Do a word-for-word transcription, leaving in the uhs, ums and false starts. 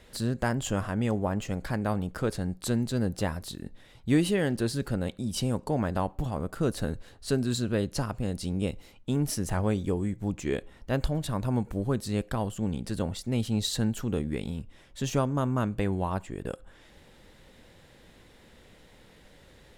只是单纯还没有完全看到你课程真正的价值。有一些人则是可能以前有购买到不好的课程，甚至是被诈骗的经验，因此才会犹豫不决。但通常他们不会直接告诉你这种内心深处的原因，是需要慢慢被挖掘的。